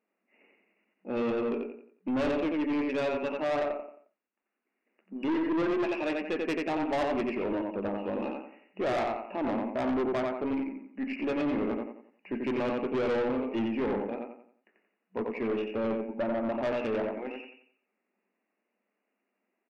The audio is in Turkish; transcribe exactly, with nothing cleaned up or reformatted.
Ee, Naruto gibi biraz daha duygularıyla hareket etmekten vazgeçiyor o noktadan sonra. Ya tamam, ben bu baktım güçlenemiyorum. Çünkü Naruto bir ara onu eğici orada. Bakıyor işte, bu benden daha şey yapmış.